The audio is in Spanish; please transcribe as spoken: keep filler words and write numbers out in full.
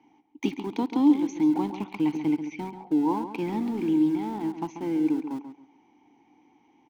Disputó todos los encuentros que la selección jugó, quedando eliminada en fase de grupos.